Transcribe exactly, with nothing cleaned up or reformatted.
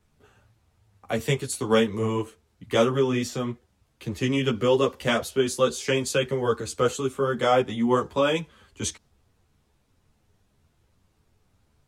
I think it's the right move. You got to release him. Continue to build up cap space. Let Shane Steichen work, especially for a guy that you weren't playing. Just